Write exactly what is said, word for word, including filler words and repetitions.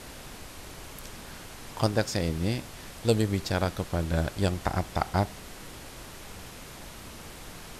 Konteksnya ini lebih bicara kepada yang taat-taat